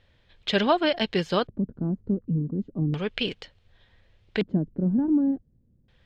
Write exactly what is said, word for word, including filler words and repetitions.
Черговий епізод подкасту English on Repeat. Під час програми